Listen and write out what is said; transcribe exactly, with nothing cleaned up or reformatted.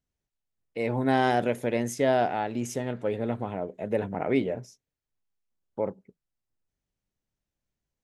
Es una referencia a Alicia en el País de las, Marav- de las Maravillas. Por,